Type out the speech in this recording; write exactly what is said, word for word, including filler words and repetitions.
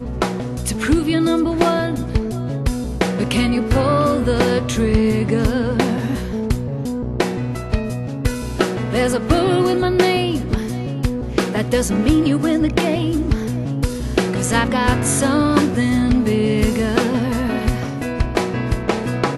to prove you're number one, but can you pull the trigger? There's a bullet with my name, that doesn't mean you win the game, 'cause I've got something bigger.